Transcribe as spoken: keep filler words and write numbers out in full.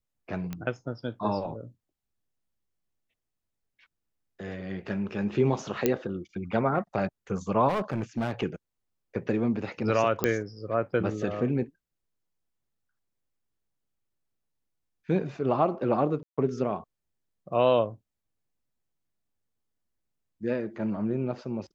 كان حاسس إن أنا سمعت الاسم اه ده. آه، كان كان في مسرحيه في ال- في الجامعه بتاعت زراعه، كان اسمها كده، كانت تقريبا بتحكي نفس زراعة إيه؟ القصه. زراعة ال بس الفيلم في, في العرض العرض بتاع كليه الزراعه آه ده كانوا عاملين نفس المسرحيه.